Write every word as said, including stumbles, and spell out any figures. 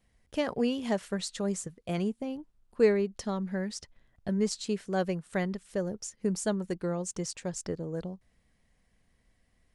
"Can't we have first choice of anything?" queried Tom Hurst, a mischief-loving friend of Philip's, whom some of the girls distrusted a little.